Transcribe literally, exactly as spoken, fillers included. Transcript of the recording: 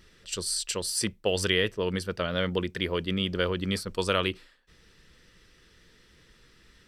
čo, čo si pozrieť, lebo my sme tam, ja neviem, boli tri hodiny, dve hodiny sme pozerali